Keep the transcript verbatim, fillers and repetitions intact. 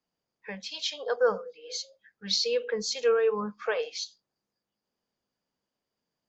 Her teaching abilities received considerable praise.